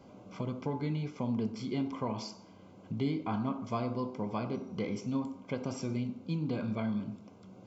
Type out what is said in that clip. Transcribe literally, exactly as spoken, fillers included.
For the progeny from the G M cross, they are not viable provided there is no tetracycline in the environment.